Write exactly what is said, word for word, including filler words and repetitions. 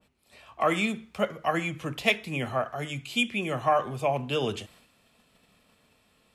Are you, are you protecting your heart? Are you keeping your heart with all diligence?